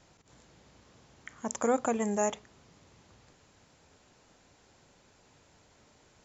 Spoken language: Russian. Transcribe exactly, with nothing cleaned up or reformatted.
открой календарь